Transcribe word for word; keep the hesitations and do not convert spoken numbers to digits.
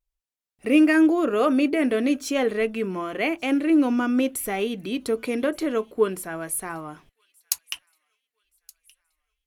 Ring anguro midendo ni chielre gi more en ring'o mamit saidi to kendo tero kuon sawasawa.